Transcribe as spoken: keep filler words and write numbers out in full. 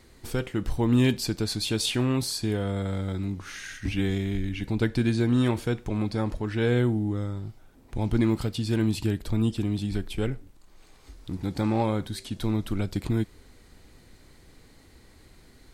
En fait, le premier de cette association, c'est euh, donc j'ai j'ai contacté des amis en fait pour monter un projet où euh, pour un peu démocratiser la musique électronique et les musiques actuelles. Donc notamment euh, tout ce qui tourne autour de la techno.